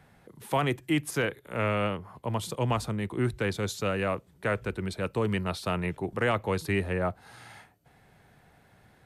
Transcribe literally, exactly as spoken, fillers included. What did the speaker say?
fanit itse ö, omassa, omassa niin kuin yhteisössään ja käyttäytymisessä ja toiminnassaan niin kuin reagoi siihen ja